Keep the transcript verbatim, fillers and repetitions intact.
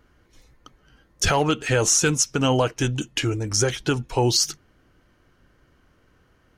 Talbot has since been elected to an executive post